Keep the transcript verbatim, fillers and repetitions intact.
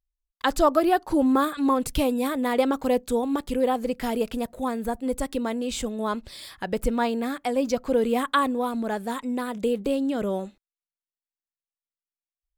Atongoria kuma Mount Kenya na aria makoretwo makirwira thirikari ya Kenya Kwanza ni ta Kimani Ichung'wa, Betty Maina, Elijah Kururia, Anne Wamuratha na Ndindi Nyoro.